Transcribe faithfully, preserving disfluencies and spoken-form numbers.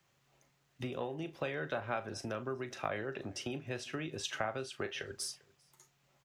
The only player to have his number retired in team history is Travis Richards.